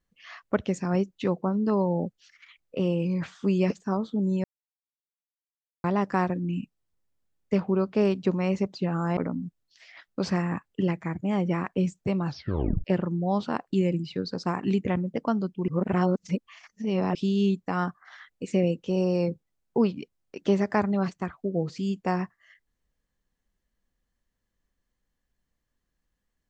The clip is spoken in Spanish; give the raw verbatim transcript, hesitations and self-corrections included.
Porque, sabes, yo cuando eh, fui a Estados Unidos a la carne, te juro que yo me decepcionaba de broma. O sea, la carne de allá es demasiado hermosa y deliciosa. O sea, literalmente cuando tú lo borrado se, se ve bajita y se ve que, uy, que esa carne va a estar jugosita.